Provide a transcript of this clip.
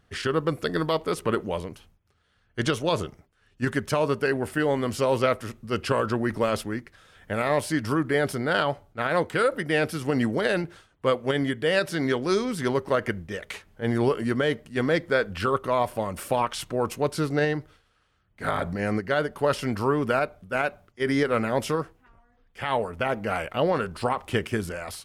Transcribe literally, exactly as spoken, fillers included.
should have been thinking about this, but it wasn't. It just wasn't. You could tell that they were feeling themselves after the Charger week last week, and I don't see Drew dancing now. Now, I don't care if he dances when you win, but when you dance and you lose, you look like a dick. And you you make you make that jerk off on Fox Sports. What's his name? God, man, the guy that questioned Drew, that that idiot announcer, Coward, that guy. I want to drop kick his ass.